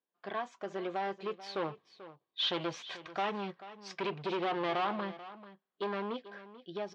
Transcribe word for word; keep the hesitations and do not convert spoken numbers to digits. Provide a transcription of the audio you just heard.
Краска заливает лицо, шелест ткани, скрип деревянной рамы, и на миг я